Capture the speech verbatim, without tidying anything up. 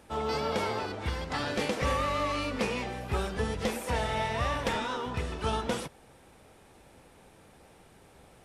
Alegrei-me quando disseram vamos.